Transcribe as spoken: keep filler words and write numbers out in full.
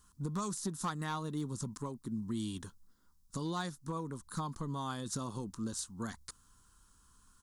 The boasted finality was a broken reed, the lifeboat of compromise a hopeless wreck.